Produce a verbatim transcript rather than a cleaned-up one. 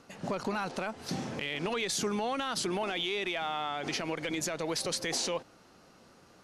Qualcun'altra? Eh, noi e Sulmona, Sulmona ieri ha diciamo, organizzato questo stesso